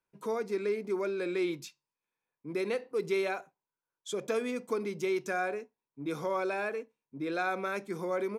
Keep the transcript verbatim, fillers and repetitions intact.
koje leydi walla leydi nde neɗɗo jeya so tawi ko ndi jeytare ndi hoolare ndi laamaki hoore mum